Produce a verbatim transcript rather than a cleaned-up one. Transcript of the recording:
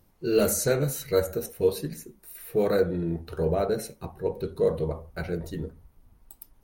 Les seves restes fòssils foren trobades a prop de Còrdova, Argentina.